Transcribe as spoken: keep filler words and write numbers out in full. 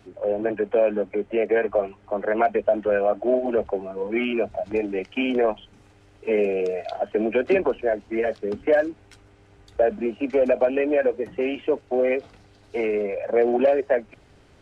obviamente todo lo que tiene que ver con, con remate tanto de vacunos como de bovinos, también de equinos, eh, hace mucho tiempo, es una actividad esencial. Al principio de la pandemia lo que se hizo fue eh, regular esa actividad